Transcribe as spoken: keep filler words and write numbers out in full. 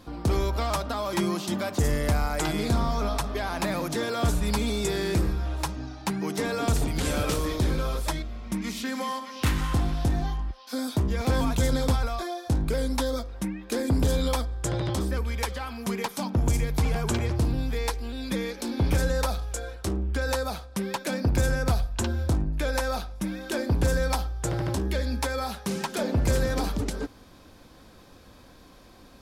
Look out how you shika cheya. I how long ya ne jealousy me yeah. Oh jealousy me alone. You shimo. Yeah, can't never, can't never, can't never. Say we the jam, we the fuck, we the tear, we the unde, unde, keleba, keleba, can't keleba, keleba, can't keleba, can't keleba, can't keleba.